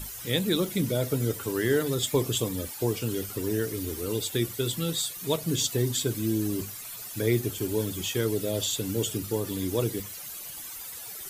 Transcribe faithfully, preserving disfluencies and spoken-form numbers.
Andy, looking back on your career, let's focus on the portion of your career in the real estate business. What mistakes have you made that you're willing to share with us? And most importantly, what have you